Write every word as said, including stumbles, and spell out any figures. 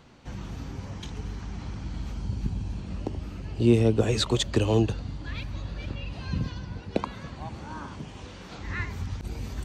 ये है गाइस कुछ ग्राउंड।